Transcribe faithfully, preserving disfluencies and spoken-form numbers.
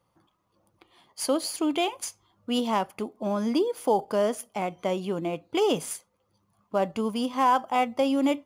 So students, we have to only focus at the unit place. What do we have at the unit